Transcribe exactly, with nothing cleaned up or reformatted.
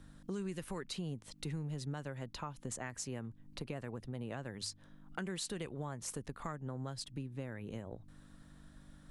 Louis the Fourteenth, to whom his mother had taught this axiom, together with many others, understood at once that the cardinal must be very ill.